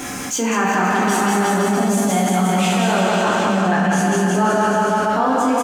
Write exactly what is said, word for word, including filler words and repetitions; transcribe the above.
To have Dr. Simon with us then on the show talking about his new book, Politics